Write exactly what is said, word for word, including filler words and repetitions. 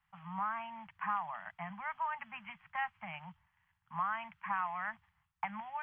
mind power. And we're going to be discussing mind power, and more